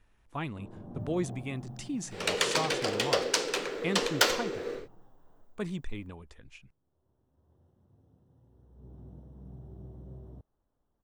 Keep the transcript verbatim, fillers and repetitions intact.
Finally, the boys began to tease him with saucy remarks and threw pipe at him, but he paid no attention.